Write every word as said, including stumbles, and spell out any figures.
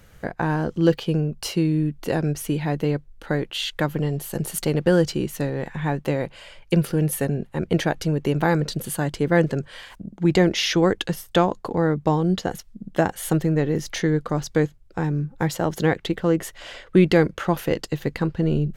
uh, looking to um, see how they approach governance and sustainability, so how their influence and um, interacting with the environment and society around them. We don't short a stock or a bond. That's that's something that is true across both um, ourselves and our equity colleagues. We don't profit if a company